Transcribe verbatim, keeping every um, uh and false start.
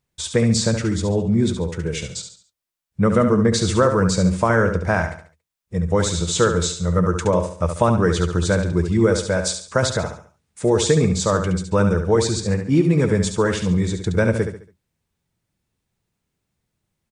Spain's centuries-old musical traditions. November mixes reverence and fire at the pack. In Voices of Service, November twelfth, a fundraiser presented with U S vets, Prescott. Four singing sergeants blend their voices in an evening of inspirational music to benefit